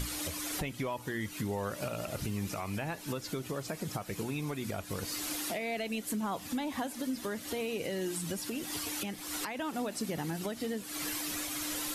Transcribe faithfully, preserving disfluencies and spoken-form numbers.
Thank you all for your uh, opinions on that. Let's go to our second topic. Aline, what do you got for us? All right, I need some help. My husband's birthday is this week, and I don't know what to get him. I've looked at his